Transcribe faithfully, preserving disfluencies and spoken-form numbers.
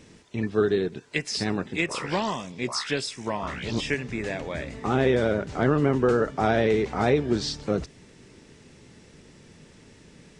inverted it's, camera controller. It's wrong. It's just wrong. It shouldn't be that way. I uh, I remember I I was. Uh,